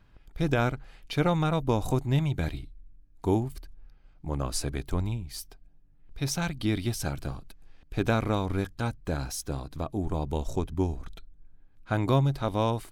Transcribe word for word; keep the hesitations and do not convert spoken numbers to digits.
پدر چرا مرا با خود نمیبری؟ گفت مناسب تو نیست. پسر گریه سر داد. پدر را رقت دست داد و او را با خود برد. هنگام طواف